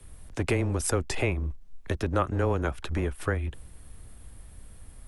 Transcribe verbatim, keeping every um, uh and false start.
The game was so tame, it did not know enough to be afraid.